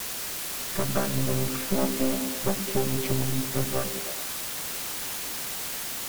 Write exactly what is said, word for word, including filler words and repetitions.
Когда они были слабые, вообще ничего не сказали.